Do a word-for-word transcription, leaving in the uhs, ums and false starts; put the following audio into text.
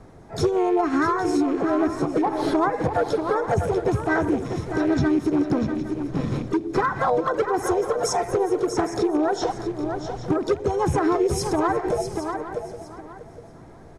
que ele é raso, ele é, ele é forte porque tantas tempestades ele já enfrentou. E cada uma de vocês, tenho certeza que está aqui hoje, porque tem essa raiz forte,